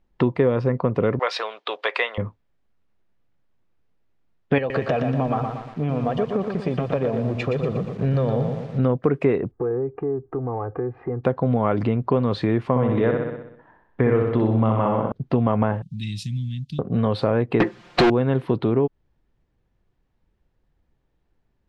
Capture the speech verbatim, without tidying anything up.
tú que vas a encontrar va a ser un tú pequeño. Pero ¿qué tal mi mamá? Mi mamá yo creo que sí notaría mucho eso, ¿no? No, no, porque puede que tu mamá te sienta como alguien conocido y familiar, pero tu mamá, tu mamá de ese momento no sabe que tú en el futuro